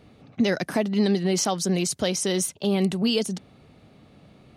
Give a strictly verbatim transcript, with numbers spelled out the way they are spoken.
They're accrediting themselves in these places. And we as a